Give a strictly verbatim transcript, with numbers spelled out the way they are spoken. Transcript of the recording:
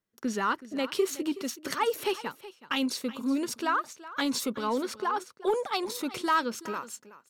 gesagt, in der Kiste gibt es drei Fächer. Eins für grünes Glas, eins für braunes Glas und eins für klares Glas.